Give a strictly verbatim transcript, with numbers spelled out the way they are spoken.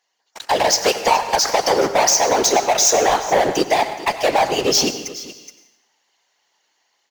El respecte es pot agrupar segons la persona o entitat a què va dirigit.